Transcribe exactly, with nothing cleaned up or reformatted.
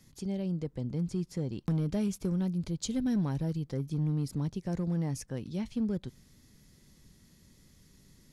ținerea independenței țării. Moneda este una dintre cele mai mari rarități din numismatica românească, ea fiind bătută